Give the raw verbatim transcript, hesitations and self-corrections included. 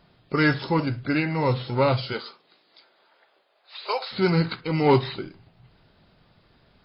происходит перенос ваших собственных эмоций